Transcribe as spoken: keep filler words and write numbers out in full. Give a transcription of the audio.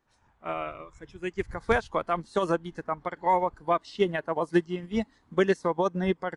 Хочу зайти в кафешку, а там все забито, там парковок вообще нет, а возле ди эм ви были свободные парковки.